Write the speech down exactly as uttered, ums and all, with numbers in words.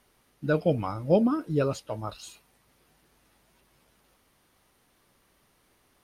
De goma a goma i elastòmers.